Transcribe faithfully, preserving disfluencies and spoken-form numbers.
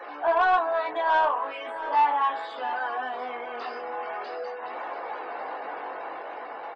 All I know is that I should.